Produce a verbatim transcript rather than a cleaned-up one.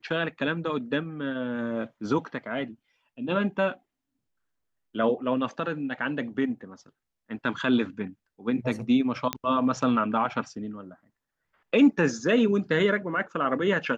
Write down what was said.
تشغل الكلام ده قدام آه، زوجتك عادي. انما انت لو لو نفترض انك عندك بنت مثلا، انت مخلف بنت وبنتك مثلا دي ما شاء الله مثلا عندها عشر سنين ولا حاجه، انت ازاي وانت هي راكبه معاك في العربيه هتشغل